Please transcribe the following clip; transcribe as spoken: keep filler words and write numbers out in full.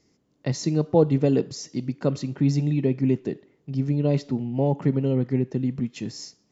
as Singapore develops it becomes increasingly regulated giving rise to more criminal regulatory breaches